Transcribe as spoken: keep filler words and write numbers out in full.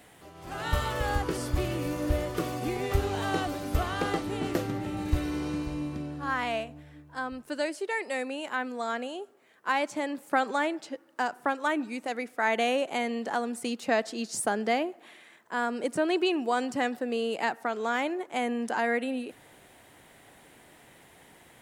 Hi. Um, for those who don't know me, I'm Lani. I attend Frontline, uh, Frontline Youth every Friday and L M C Church each Sunday. Um, it's only been one term for me at Frontline, and I already